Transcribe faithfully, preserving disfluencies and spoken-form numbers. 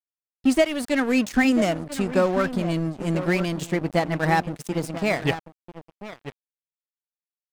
He said he was going to retrain them to go working in, in the green industry, but that never happened because he doesn't care. Yeah.